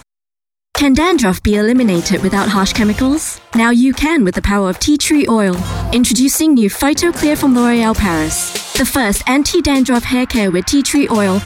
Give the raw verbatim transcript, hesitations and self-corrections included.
Can dandruff be eliminated without harsh chemicals? Now you can with the power of tea tree oil. Introducing new Phyto Clear from L'Oréal Paris. The first anti-dandruff hair care with tea tree oil